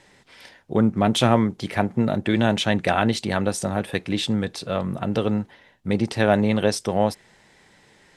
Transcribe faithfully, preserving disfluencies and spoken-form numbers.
Und manche haben, die kannten an Döner anscheinend gar nicht, die haben das dann halt verglichen mit ähm, anderen mediterranen Restaurants.